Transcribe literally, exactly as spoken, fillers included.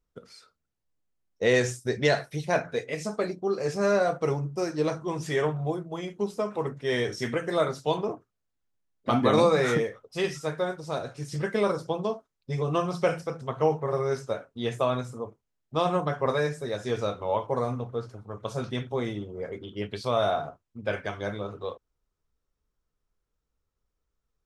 Este, mira, fíjate, esa película, esa pregunta yo la considero muy, muy injusta porque siempre que la respondo, me Cambia, acuerdo ¿no? de. Sí, exactamente. O sea, que siempre que la respondo, digo, no, no, espérate, espérate, me acabo de acordar de esta. Y estaba en este. No, no, no, me acordé de esta y así, o sea, me voy acordando, pues, que me pasa el tiempo y, y, y empiezo a intercambiar las dos.